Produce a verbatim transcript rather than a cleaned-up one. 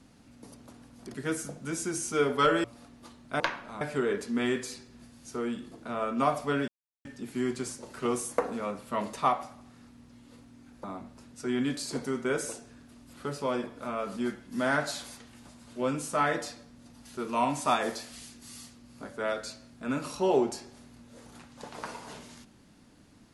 Because this is uh, very accurate made, so uh, not very if you just close, you know, from top. Um, so you need to do this. First of all, uh, you match one side, the long side, like that, and then hold.